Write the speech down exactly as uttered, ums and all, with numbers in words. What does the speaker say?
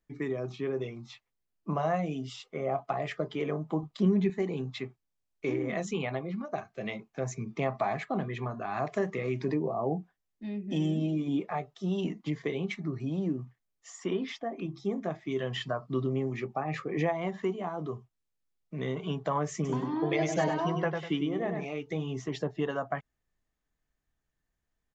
feriado Tiradentes. Mas é, a Páscoa aqui ele é um pouquinho diferente. É, assim, é na mesma data, né? Então, assim, tem a Páscoa na mesma data, até aí tudo igual. Uhum. E aqui, diferente do Rio, sexta e quinta-feira antes da, do domingo de Páscoa já é feriado, né? Então, assim, ah, começa na quinta-feira, né? Aí tem sexta-feira da Páscoa.